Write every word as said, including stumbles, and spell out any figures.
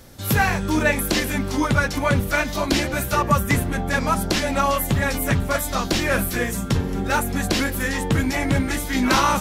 Du denkst, wir sind cool, weil du ein Fan von mir bist, aber siehst mit der Maschbirne aus wie ein zerquetschter Pfirsich. Lass mich bitte, ich benehme mich wie ein Arsch.